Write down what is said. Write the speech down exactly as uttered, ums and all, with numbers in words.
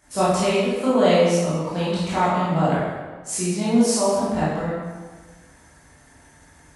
Sauté the fillets of cleaned trout in butter, seasoning with salt and pepper.